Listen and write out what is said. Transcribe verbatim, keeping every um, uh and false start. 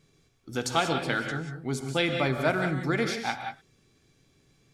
The title character was played by veteran British actor